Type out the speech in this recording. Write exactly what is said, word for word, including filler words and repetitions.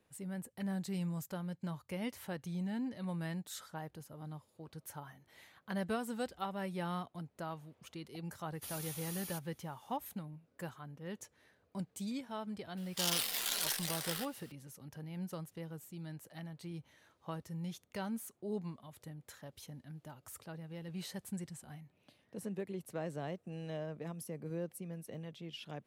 Siemens Energy muss damit noch Geld verdienen. Im Moment schreibt es aber noch rote Zahlen. An der Börse wird aber ja, und da steht eben gerade Claudia Wehrle, da wird ja Hoffnung gehandelt. Und die haben die Anleger offenbar sehr wohl für dieses Unternehmen. Sonst wäre Siemens Energy heute nicht ganz oben auf dem Treppchen im DAX. Claudia Wehrle, wie schätzen Sie das ein? Das sind wirklich zwei Seiten. Wir haben es ja gehört, Siemens Energy schreibt